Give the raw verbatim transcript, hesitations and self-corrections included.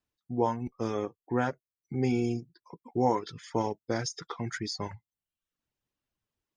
won a Grammy Award for Best Country Song.